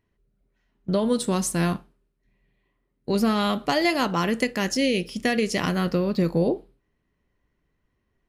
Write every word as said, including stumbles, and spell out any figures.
너무 좋았어요. 우선 빨래가 마를 때까지 기다리지 않아도 되고